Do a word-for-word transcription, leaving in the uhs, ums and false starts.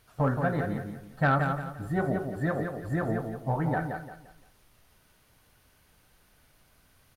Paul Valéry, quinze, zéro zéro zéro, Aurillac.